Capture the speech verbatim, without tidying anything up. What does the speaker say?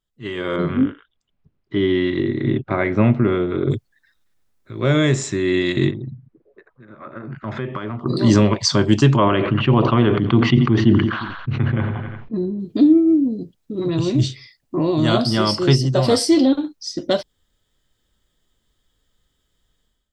Et, euh, Mhm. et par exemple, euh, ouais, ouais, c'est. euh, En fait, par exemple, ils ont, ils sont réputés pour avoir la culture au travail la plus toxique possible. Mhm. Mais oui. Il Bon, y a, là, il y a c'est un c'est- c'est pas président là. facile, hein. C'est pas